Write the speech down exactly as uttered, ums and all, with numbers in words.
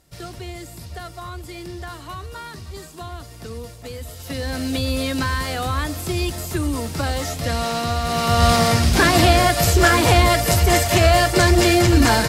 Du bist der Wahnsinn, der Hammer ist wahr. Du bist für mich mein einzig Superstar. Mein Herz, mein Herz, das hört man nimmer.